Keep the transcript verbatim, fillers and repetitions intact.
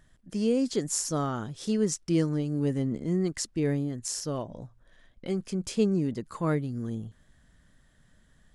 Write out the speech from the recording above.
The agent saw he was dealing with an inexperienced soul and continued accordingly.